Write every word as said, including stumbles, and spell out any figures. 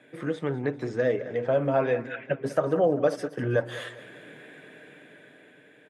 فلوس من النت ازاي يعني؟ فاهم؟ هل احنا بنستخدمه بس في ال...